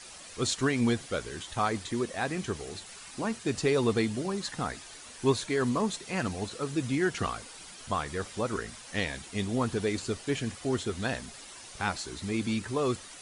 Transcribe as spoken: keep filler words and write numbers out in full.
A string with feathers tied to it at intervals, like the tail of a boy's kite, will scare most animals of the deer tribe by their fluttering, and, in want of a sufficient force of men, passes may be closed